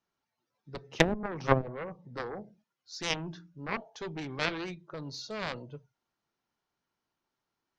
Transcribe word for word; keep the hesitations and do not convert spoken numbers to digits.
The camel-driver, though, seemed not to be very concerned.